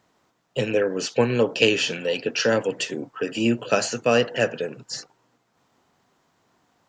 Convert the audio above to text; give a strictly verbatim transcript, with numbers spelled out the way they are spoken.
And there was one location they could travel to review classified evidence.